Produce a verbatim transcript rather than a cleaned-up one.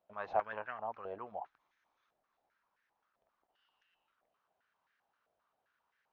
tema de saumeros no, no, porque el humo.